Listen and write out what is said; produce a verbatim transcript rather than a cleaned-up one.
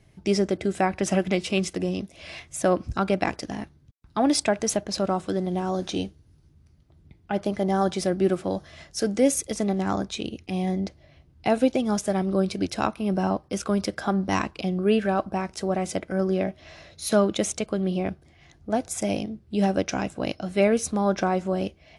These are the two factors that are going to change the game. So I'll get back to that. I want to start this episode off with an analogy. I think analogies are beautiful. So this is an analogy, and everything else that I'm going to be talking about is going to come back and reroute back to what I said earlier. So just stick with me here. Let's say you have a driveway, a very small driveway,